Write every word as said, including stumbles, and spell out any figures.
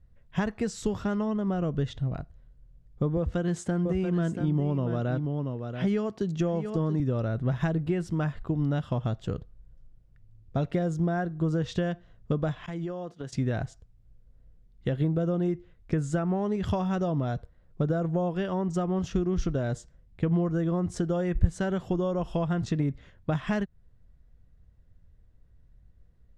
هر که سخنان مرا بشنود و به فرستنده من ایمان آورد حیات جاودانی دارد و هرگز محکوم نخواهد شد، بلکه از مرگ گذشته و به حیات رسیده است. یقین بدانید که زمانی خواهد آمد و در واقع آن زمان شروع شده است که مردگان صدای پسر خدا را خواهند شنید و هر